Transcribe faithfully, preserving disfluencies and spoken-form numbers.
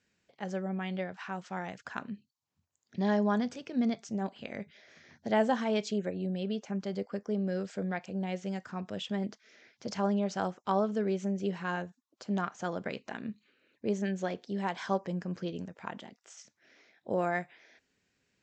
as a reminder of how far I've come. Now, I want to take a minute to note here that as a high achiever, you may be tempted to quickly move from recognizing accomplishment to telling yourself all of the reasons you have to not celebrate them. Reasons like you had help in completing the projects, or